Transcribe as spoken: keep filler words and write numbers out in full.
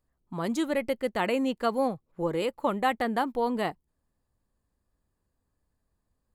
மஞ்சு விரட்டுக்கு தடை நீக்கவும் ஒரே கொண்டாட்டம் தான் போங்க.